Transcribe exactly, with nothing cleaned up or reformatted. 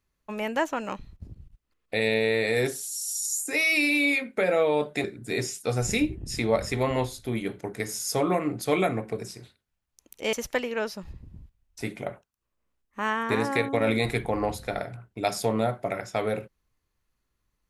¿Recomiendas o no? Eh, sí, pero ti- es, o sea, sí, sí, va- sí vamos tú y yo, porque solo, sola no puedes ir. Eh, sí es peligroso. Sí, claro. Tienes que ir con Ah, alguien que conozca la zona para saber.